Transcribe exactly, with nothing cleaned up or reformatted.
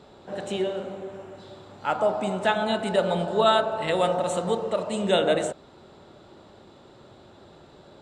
kecil atau pincangnya tidak membuat hewan tersebut tertinggal dari